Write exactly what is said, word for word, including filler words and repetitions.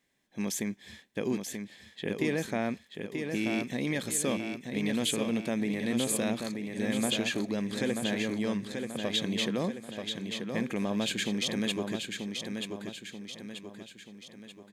הם עושים טעות. שאלתי אליך, היא האם יחסו בעניינו של רבנו תם בענייני נוסח, זה משהו שהוא גם חלק מהיום-יום הפרשני שלו, כלומר משהו שהוא משתמש בו,